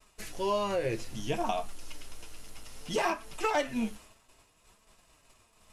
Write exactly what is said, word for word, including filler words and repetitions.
Freud. Ja. Ja, grinden.